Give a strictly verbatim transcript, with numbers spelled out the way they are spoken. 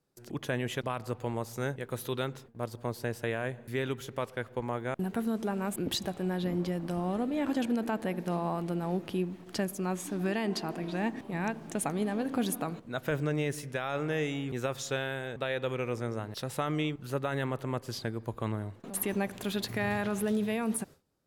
W uczeniu się bardzo pomocny. Jako student bardzo pomocny jest A I. W wielu przypadkach pomaga. Na pewno dla nas przydatne narzędzie do robienia chociażby notatek do, do nauki. Często nas wyręcza, także ja czasami nawet korzystam. Na pewno nie jest idealny i nie zawsze daje dobre rozwiązania. Czasami zadania matematyczne go pokonują. Jest jednak troszeczkę rozleniwiające.